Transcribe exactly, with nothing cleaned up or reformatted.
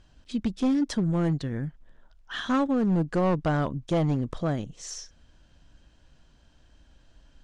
He began to wonder how one would go about getting a place.